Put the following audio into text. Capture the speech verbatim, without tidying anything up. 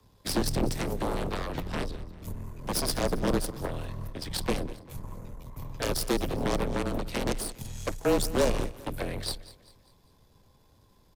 existing ten billion dollars deposit. This is how the water supply is expanding. As stated in modern water mechanics, of course they, the banks,